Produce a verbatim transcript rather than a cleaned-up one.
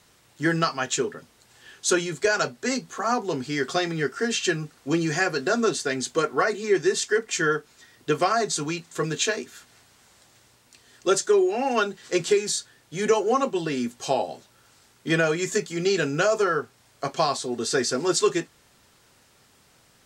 you're not my children. So you've got a big problem here claiming you're Christian when you haven't done those things. But right here, this scripture divides the wheat from the chaff. Let's go on in case you don't want to believe Paul. You know, you think you need another apostle to say something. Let's look at